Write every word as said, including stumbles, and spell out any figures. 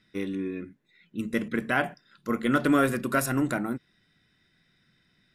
el interpretar, porque no te mueves de tu casa nunca, ¿no?